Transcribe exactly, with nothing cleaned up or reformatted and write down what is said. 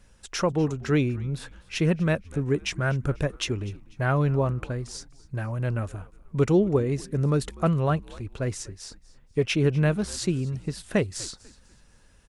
troubled dreams, she had met the rich man perpetually, now in one place, now in another, but always in the most unlikely places. Yet she had never seen his face.